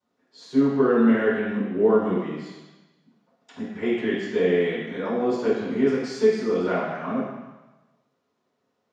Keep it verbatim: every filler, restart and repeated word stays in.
super American war movies, like Patriots Day and all those types of. He has like six of those out now.